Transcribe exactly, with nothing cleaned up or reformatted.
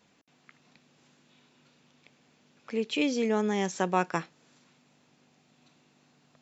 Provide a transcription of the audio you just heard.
включи зеленая собака